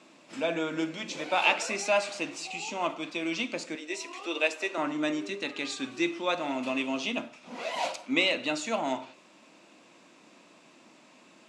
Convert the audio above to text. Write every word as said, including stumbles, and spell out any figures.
Là, le, le but, je ne vais pas axer ça sur cette discussion un peu théologique, parce que l'idée, c'est plutôt de rester dans l'humanité telle qu'elle se déploie dans, dans l'Évangile. Mais bien sûr, en,